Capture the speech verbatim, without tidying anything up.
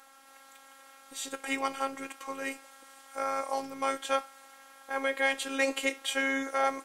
This is the P one hundred pulley uh, on the motor, and we're going to link it to um,